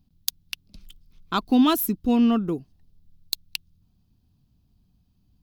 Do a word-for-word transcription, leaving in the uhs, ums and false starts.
Akoma si pon no do.